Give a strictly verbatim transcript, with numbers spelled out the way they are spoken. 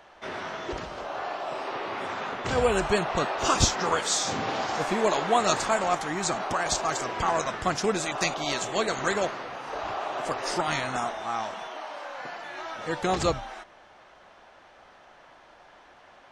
That would have been preposterous if he would have won the title after using brass knucks, the power of the punch. Who does he think he is? William Regal? For crying out loud. Here comes a